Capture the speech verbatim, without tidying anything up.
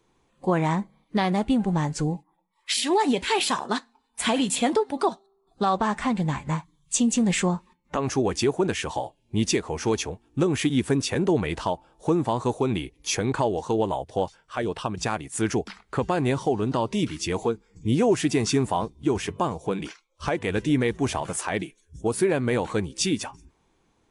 果然，奶奶并不满足，十万也太少了，彩礼钱都不够。老爸看着奶奶，轻轻地说：“当初我结婚的时候，你借口说穷，愣是一分钱都没掏，婚房和婚礼全靠我和我老婆还有他们家里资助。可半年后轮到弟弟结婚，你又是建新房，又是办婚礼，还给了弟妹不少的彩礼。我虽然没有和你计较。”